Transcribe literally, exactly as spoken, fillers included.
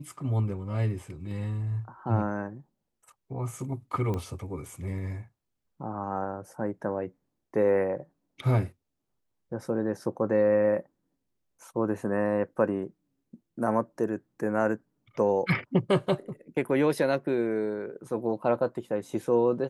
つくもんでもないですよね。うん。はい。ここはすごく苦労したとこですね。ああ、埼玉行って、はい。いや、それでそこで、そうですね。やっぱり、なまってるってなると、結構容赦なくそこをからかってきたりしそうで